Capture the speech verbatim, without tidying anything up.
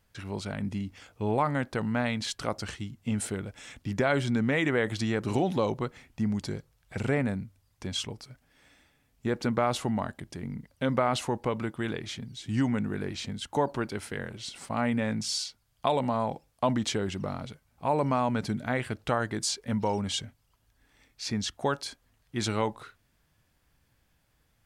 wil zijn die lange termijn strategie invullen. Die duizenden medewerkers die je hebt rondlopen, die moeten rennen tenslotte. Je hebt een baas voor marketing, een baas voor public relations, human relations, corporate affairs, finance. Allemaal ambitieuze bazen. Allemaal met hun eigen targets en bonussen. Sinds kort is er ook